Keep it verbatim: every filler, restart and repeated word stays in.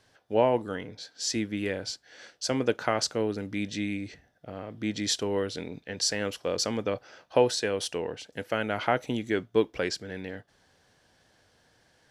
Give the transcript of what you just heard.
Walgreens, C V S, some of the Costco's and B G uh, B G stores and, and Sam's Club, some of the wholesale stores, and find out how can you get book placement in there.